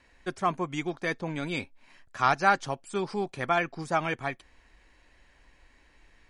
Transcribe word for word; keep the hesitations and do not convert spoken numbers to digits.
트럼프 미국 대통령이 가자 접수 후 개발 구상을 밝힌